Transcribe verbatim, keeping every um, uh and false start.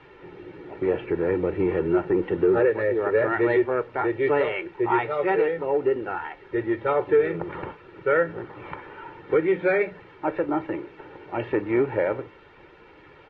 yesterday, but he had nothing to do with it. I didn't ask you that. Did you, did you saying. Talk, did you I talk said to it, him? though, didn't I? Did you talk to him, sir? What did you say? I said nothing. I said, you have